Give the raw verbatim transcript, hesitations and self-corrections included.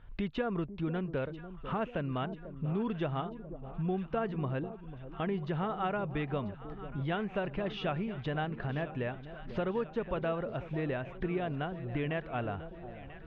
तिच्या मृत्यूनंतर हा सन्मान नूरजहाँ, मुमताज महल आणि जहाँआरा बेगम यांसारख्या शाही जनानखान्यातल्या सर्वोच्च पदावर असलेल्या स्त्रियांना देण्यात आला.